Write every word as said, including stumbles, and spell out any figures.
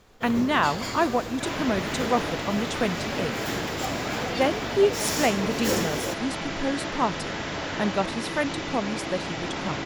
And now I want you to come over to Rufford on the twenty-eighth. Then he explained the details of his proposed party and got his friend to promise that he would come.